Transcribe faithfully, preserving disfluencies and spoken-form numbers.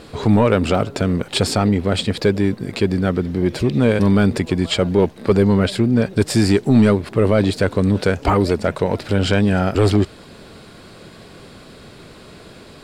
humorem, żartem. Czasami właśnie wtedy, kiedy nawet były trudne momenty, kiedy trzeba było podejmować trudne decyzje, umiał wprowadzić taką nutę, pauzę, taką odprężenia, rozluźnienia.